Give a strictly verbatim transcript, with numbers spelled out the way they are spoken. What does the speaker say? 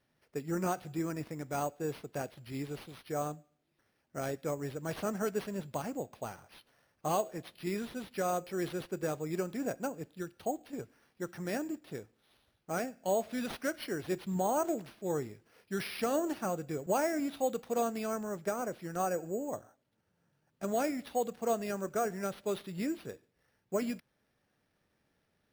that you're not to do anything about this, that that's Jesus' job, right? Don't resist. My son heard this in his Bible class. Oh, it's Jesus' job to resist the devil. You don't do that. No, it, you're told to. You're commanded to, right? All through the scriptures. It's modeled for you. You're shown how to do it. Why are you told to put on the armor of God if you're not at war? And why are you told to put on the armor of God if you're not supposed to use it? Why are you